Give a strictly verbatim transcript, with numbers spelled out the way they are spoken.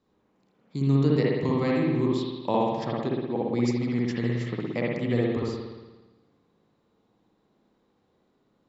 He noted that providing roads or sheltered walkways may be a challenge for the app developers.